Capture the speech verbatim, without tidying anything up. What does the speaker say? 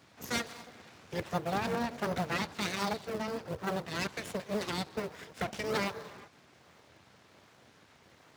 Die Probleme von Gewaltverhaltenen und pornografischen Inhalten für Kinder